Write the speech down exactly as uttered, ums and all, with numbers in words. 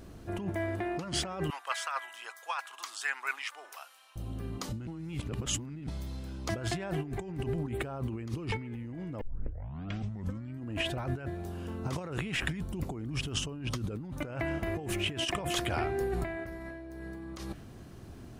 lançado no passado dia quatro de dezembro em Lisboa. Baseado num conto publicado em dois mil e um na Uma Estrada, agora reescrito com ilustrações de Danuta Owczykowska.